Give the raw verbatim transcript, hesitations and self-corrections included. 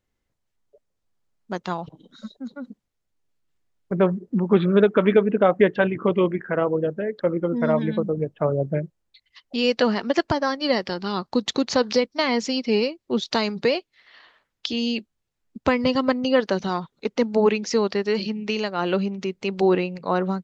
बताओ। मतलब वो कुछ भी, मतलब कभी कभी तो काफी अच्छा लिखो तो भी खराब हो जाता है, कभी कभी हम्म खराब लिखो हम्म। तो भी अच्छा हो जाता है। ये तो है, मतलब पता नहीं रहता था, कुछ कुछ सब्जेक्ट ना ऐसे ही थे उस टाइम पे कि पढ़ने का मन नहीं करता था, इतने बोरिंग से होते थे। हिंदी लगा लो, हिंदी इतनी बोरिंग, और वहाँ